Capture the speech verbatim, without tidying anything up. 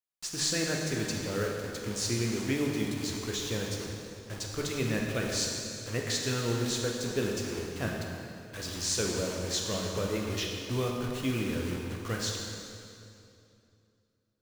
It's the same activity directed to concealing the real duties of Christianity and to putting in their place an external respectability of cant, as it is so well described by the English, who are peculiarly oppressed.